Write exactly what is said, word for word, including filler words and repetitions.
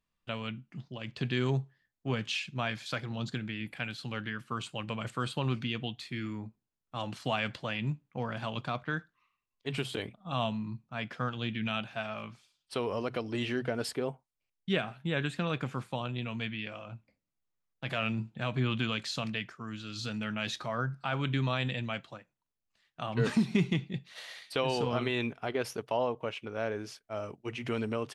that I would like to do, which my second one's going to be kind of similar to your first one, but my first one would be able to um, fly a plane or a helicopter. Interesting. Um, I currently do not have. So, uh, like a leisure kind of skill? Yeah, yeah, just kind of like a for fun, you know, maybe uh like on how people do like Sunday cruises in their nice car. I would do mine in my plane. Um, Sure. So, so I mean, I guess the follow-up question to that is, uh, would you join the military?